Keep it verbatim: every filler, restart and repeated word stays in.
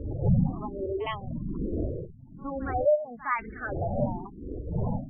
ดูไหมเรื่องกลายเป็นข่าวใหญ่แล้ว